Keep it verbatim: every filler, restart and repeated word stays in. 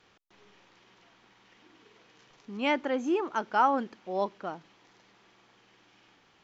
неотразим аккаунт okko